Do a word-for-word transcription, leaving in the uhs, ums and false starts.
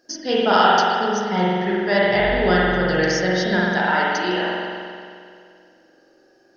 Newspaper articles had prepared everyone for the reception of the idea.